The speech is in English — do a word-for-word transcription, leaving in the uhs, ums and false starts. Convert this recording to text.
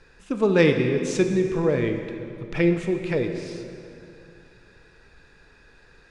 Death of a lady at Sydney Parade, a painful case.